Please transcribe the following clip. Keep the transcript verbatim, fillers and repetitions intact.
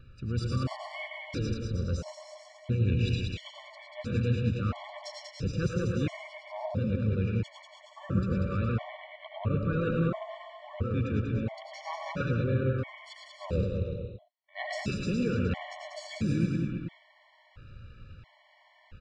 to respond to the language. The test will be in the collision by autopilot mode future to continue.